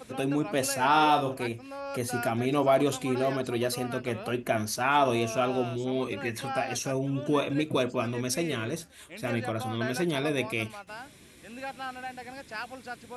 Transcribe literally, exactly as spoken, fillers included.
estoy muy pesado, que, que si camino varios kilómetros ya siento que estoy cansado y eso es algo muy, que eso, está- eso es un, cue- mi cuerpo dándome señales, o sea, mi NTR corazón చెప్పడం dándome dialogue చాలా señales de que బాగుందన్నమాట. ఎందుకట్లా అన్నాడంటే కనుక చేపలు చచ్చిపో